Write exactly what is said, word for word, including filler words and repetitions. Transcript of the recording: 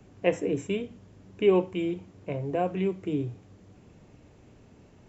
S A C P O P and W P